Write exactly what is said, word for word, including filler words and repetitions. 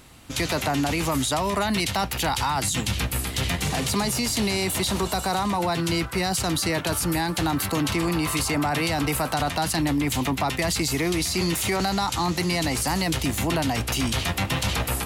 Tananarivo amin'izao raha ny tatitra azo. Tsy maintsy isy ny fisondrotan-karama ho an'ny mpiasa misehatra tsy miankina amin'ny fotoana teo ny V C M R andefa taratasany amin'ny vondrom-pampiasa izy ireo isin'ny fionana andiniana izany amin'ity volana ity.